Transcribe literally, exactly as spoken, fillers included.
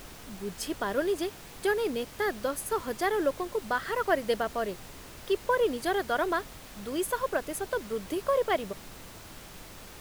बुझी पारुनी जे जने नेता दस हजार लोकों को बाहर कर देबा परे किपरि निजर दरमा दुई सौ प्रतिशत वृद्धि करि पारिबो।